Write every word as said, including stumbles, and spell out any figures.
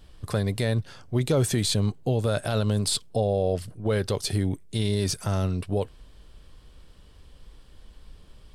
McLean again. We go through some other elements of where Doctor Who is and what